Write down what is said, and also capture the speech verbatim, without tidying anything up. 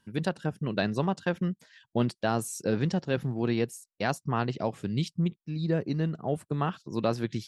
Wintertreffen und ein Sommertreffen. Und das äh, Wintertreffen wurde jetzt erstmalig auch für NichtmitgliederInnen aufgemacht, sodass wirklich